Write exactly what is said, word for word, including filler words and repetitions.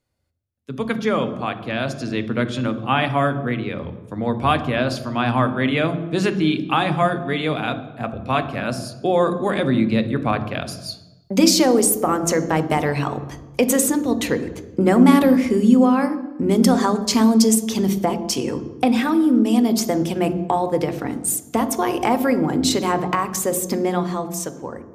The Book of Joe podcast is a production of iHeartRadio. For more podcasts from iHeartRadio, visit the iHeartRadio app, Apple Podcasts, or wherever you get your podcasts. This show is sponsored by BetterHelp. It's a simple truth. No matter who you are, mental health challenges can affect you, and how you manage them can make all the difference. That's why everyone should have access to mental health support.